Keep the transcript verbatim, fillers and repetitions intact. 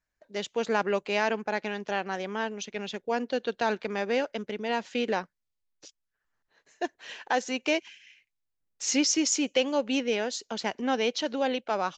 después la bloquearon para que no entrara nadie más, no sé qué, no sé cuánto, total, que me veo en primera fila. Así que, sí, sí, sí, tengo vídeos, o sea, no, de hecho Dua Lipa bajó.